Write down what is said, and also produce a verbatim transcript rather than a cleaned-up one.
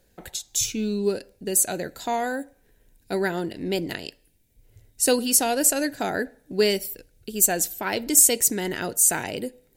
to this other car around midnight. So he saw this other car with, he says, five to six men outside